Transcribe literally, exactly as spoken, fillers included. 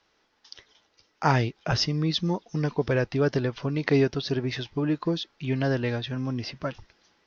Hay, asimismo, una cooperativa telefónica y otros servicios públicos y una delegación municipal.